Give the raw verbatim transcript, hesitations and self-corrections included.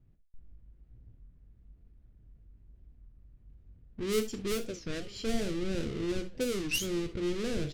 Я тебе это сообщаю, но, но ты уже не понимаешь.